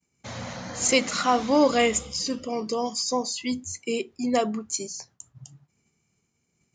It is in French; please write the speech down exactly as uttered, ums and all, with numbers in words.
Ces travaux restent cependant sans suite et inaboutis.